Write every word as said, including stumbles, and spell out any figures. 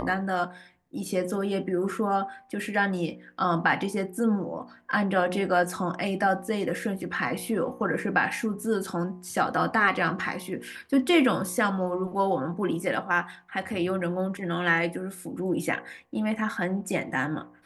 简单的一些作业，比如说就是让你嗯把这些字母按照这个从 A 到 Z 的顺序排序，或者是把数字从小到大这样排序。就这种项目，如果我们不理解的话，还可以用人工智能来就是辅助一下，因为它很简单嘛。